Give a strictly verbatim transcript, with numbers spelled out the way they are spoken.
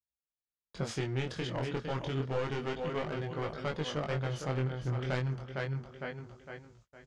Das symmetrisch aufgebaute Gebäude wird über eine quadratische Eingangshalle mit einem kleinen, kleinen, kleinen, kleinen, kleinen